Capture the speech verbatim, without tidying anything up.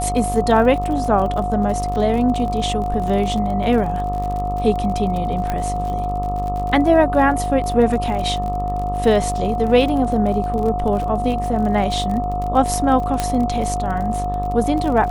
is the direct result of the most glaring judicial perversion and error," he continued impressively, "and there are grounds for its revocation. Firstly, the reading of the medical report of the examination of Smelkoff's intestines was interrupted